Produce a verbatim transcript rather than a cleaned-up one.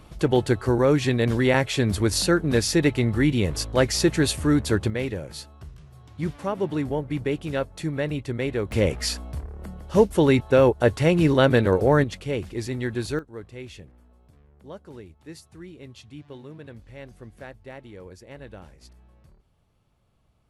susceptible to corrosion and reactions with certain acidic ingredients, like citrus fruits or tomatoes. You probably won't be baking up too many tomato cakes. Hopefully, though, a tangy lemon or orange cake is in your dessert rotation. Luckily, this three inch deep aluminum pan from Fat Daddio is anodized.